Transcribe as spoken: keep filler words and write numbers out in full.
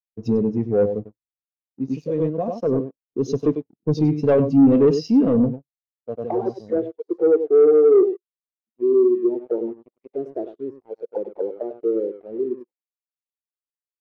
dinheiro de volta. Isso foi ano passado. Eu só fui conseguir tirar o dinheiro esse ano. Ah, você acha que você colocou de uma forma que você pode colocar para eles?